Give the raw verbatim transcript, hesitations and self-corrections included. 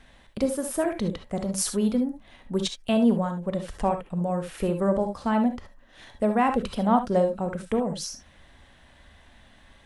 It is asserted that in Sweden, which anyone would have thought a more favorable climate, the rabbit cannot live out of doors.